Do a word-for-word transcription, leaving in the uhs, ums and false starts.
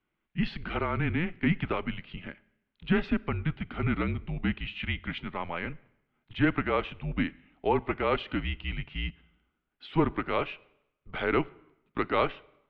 اس گھرانے نے کئی کتابیں لکھی ہیں، جیسے پنڈت گھن رنگ دوبے کی شری کرشن رامائن، جے پرکاش دوبے اور پرکاش کوی کی لکھی سور پرکاش، بھیرو پرکاش